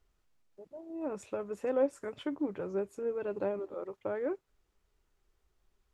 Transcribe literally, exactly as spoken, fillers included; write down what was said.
Ja, ja, das läuft, bisher läuft es ganz schön gut. Also jetzt sind wir bei der dreihundert-Euro-Frage.